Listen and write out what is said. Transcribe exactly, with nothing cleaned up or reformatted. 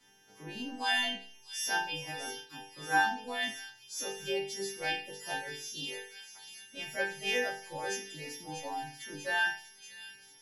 green one, some may have a, a brown one, so you just write the color here. And from there, of course, let's move on to the